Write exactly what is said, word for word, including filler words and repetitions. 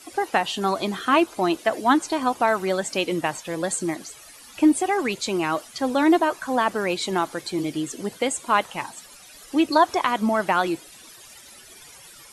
a professional in High Point that wants to help our real estate investor listeners. Consider reaching out to learn about collaboration opportunities with this podcast. We'd love to add more value.